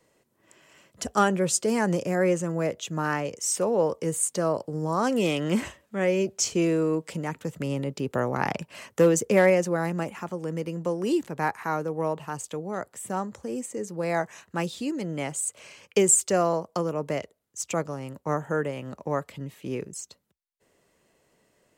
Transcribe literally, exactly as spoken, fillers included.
to understand the areas in which my soul is still longing, right, to connect with me in a deeper way. Those areas where I might have a limiting belief about how the world has to work. Some places where my humanness is still a little bit struggling or hurting or confused.